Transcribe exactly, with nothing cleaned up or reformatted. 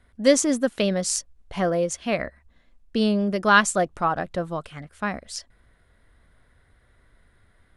This is the famous Pele's hair, being the glass-like product of volcanic fires.